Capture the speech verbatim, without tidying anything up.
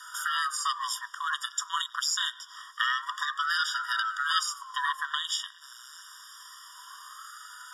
France was reported at twenty percent, and the population had embraced the Reformation.